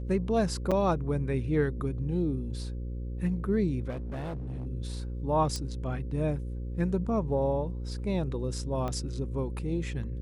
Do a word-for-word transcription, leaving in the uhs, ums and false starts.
They bless God when they hear good news, and grieve at bad news, losses by death, and above all, scandalous losses of vocation.